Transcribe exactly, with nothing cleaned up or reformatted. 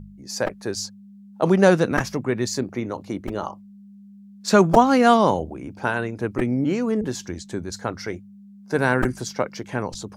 sectors, and we know that National Grid is simply not keeping up. So why are we planning to bring new industries to this country that our infrastructure cannot support?